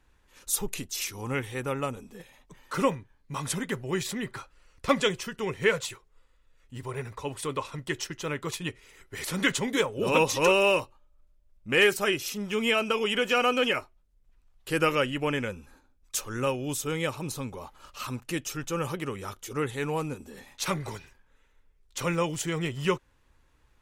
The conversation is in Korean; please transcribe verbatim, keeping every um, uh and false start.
속히 지원을 해달라는데. 그럼 망설일 게 뭐 있습니까? 당장 출동을 해야지요. 이번에는 거북선도 함께 출전할 것이니 외선들 정도야 오합지졸. 어허, 매사에 신중해야 한다고 이러지 않았느냐? 게다가 이번에는 전라 우소영의 함선과 함께 출전을 하기로 약주를 해놓았는데. 장군, 전라 우소영의 이역